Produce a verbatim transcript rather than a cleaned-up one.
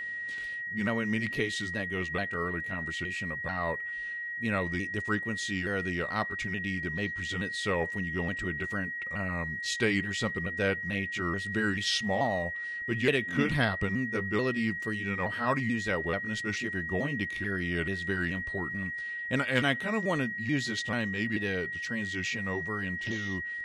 You know, in many cases, that goes back to our earlier conversation about, you know, the, the frequency or the opportunity that may present itself when you go into a different um, state or something of that nature is very small, but yet it could happen. The ability for you to know how to use that weapon, especially if you're going to carry it, is very important. And and I kind of want to use this time maybe to, to transition over into